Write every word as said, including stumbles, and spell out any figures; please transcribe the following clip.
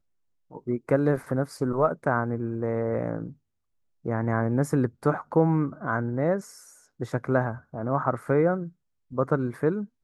وبيتكلم في نفس الوقت عن ال يعني عن الناس اللي بتحكم عن الناس بشكلها. يعني هو حرفيا بطل الفيلم